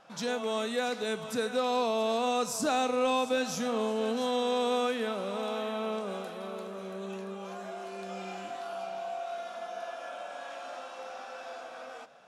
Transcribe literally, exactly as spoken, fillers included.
چه باید ابتدا سر را بشویم،